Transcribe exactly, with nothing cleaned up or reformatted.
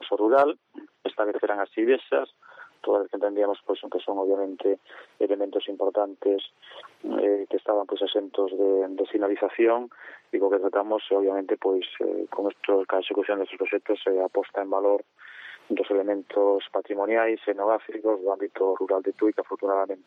rural, establecerán as igrexas, todas que entendíamos pois que son obviamente elementos importantes eh, que estaban pois asentos de, de finalización, e o que tratamos obviamente pois eh, con esto, cada ejecución destes proxectos se eh, aposta en valor dos elementos patrimoniais, etnográficos do ámbito rural de Tui, que afortunadamente